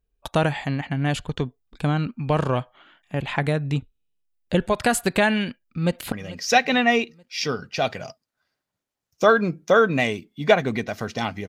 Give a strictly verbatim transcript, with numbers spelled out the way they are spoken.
اقترح ان احنا نناقش كتب كمان بره الحاجات دي. البودكاست كان متف... Second and eight, sure, chuck it up. Third and third and eight, you got to go get that first down if you